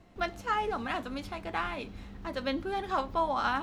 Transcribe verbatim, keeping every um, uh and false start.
มันใช่หรอมันอาจจะไม่ใช่ก็ได้อาจจะเป็นเพื่อนเขาเปล่าวะ